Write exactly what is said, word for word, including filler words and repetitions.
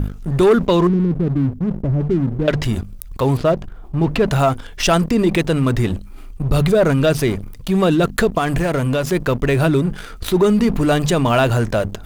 डोल पौर्णिमेच्या दिवशी पहाटे विद्यार्थी कंसात मुख्यतः शांतिनिकेतनमधील भगव्या रंगाचे किंवा लख्ख पांढऱ्या रंगाचे कपडे घालून सुगंधी फुलांच्या माळा घालतात.